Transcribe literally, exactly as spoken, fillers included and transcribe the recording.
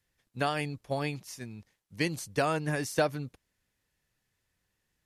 nine points, and Vince Dunn has seven points.